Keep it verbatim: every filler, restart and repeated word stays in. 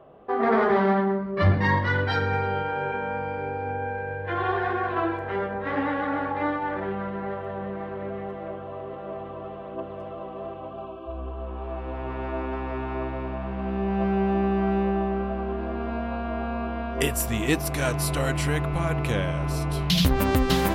It's the It's Got Star Trek podcast.